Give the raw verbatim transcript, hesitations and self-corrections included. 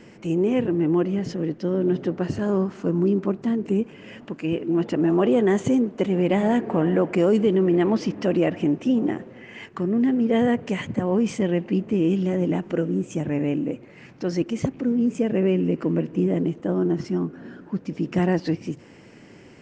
Tener memoria sobre todo de nuestro pasado fue muy importante porque nuestra memoria nace entreverada con lo que hoy denominamos historia argentina, con una mirada que hasta hoy se repite, es la de la provincia rebelde. Entonces, que esa provincia rebelde convertida en Estado-Nación justificara su existencia